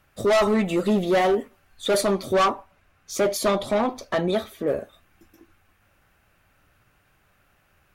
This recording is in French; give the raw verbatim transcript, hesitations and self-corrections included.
trois rue du Rivial, soixante-trois, sept cent trente à Mirefleurs